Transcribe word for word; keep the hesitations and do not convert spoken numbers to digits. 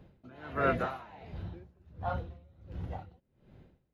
Never die.